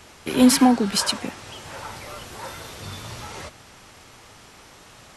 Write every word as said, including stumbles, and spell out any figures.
Я не смогу без тебя.